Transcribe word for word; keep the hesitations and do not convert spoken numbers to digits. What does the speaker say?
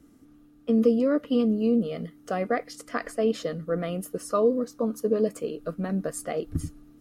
In the European Union, direct taxation remains the sole responsibility of member states.